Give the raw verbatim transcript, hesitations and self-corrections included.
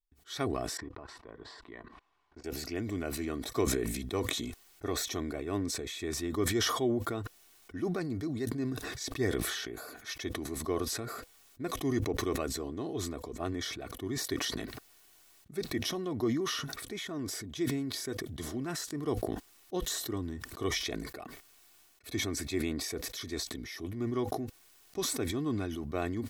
Szałasy pasterskie. Ze względu na wyjątkowe widoki rozciągające się z jego wierzchołka, Lubań był jednym z pierwszych szczytów w Gorcach, na który poprowadzono oznakowany szlak turystyczny. Wytyczono go już w tysiąc dziewięćset dwunastym roku od strony Krościenka. W tysiąc dziewięćset trzydziestym siódmym roku postawiono na Lubaniu